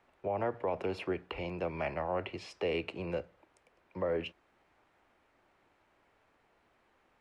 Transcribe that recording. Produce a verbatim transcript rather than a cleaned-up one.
Warner Brothers retained a minority stake in the merged